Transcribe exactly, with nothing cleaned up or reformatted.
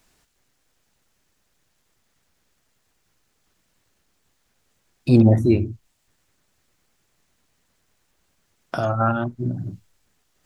Y ni así. Ah,